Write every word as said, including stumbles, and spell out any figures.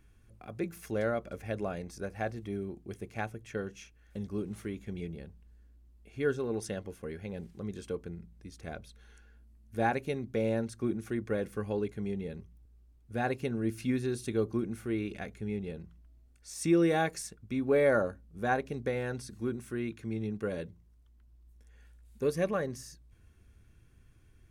a big flare-up of headlines that had to do with the Catholic Church and gluten-free communion. Here's a little sample for you. Hang on, let me just open these tabs. Vatican bans gluten-free bread for Holy Communion. Vatican refuses to go gluten-free at communion. Celiacs, beware. Vatican bans gluten-free communion bread. Those headlines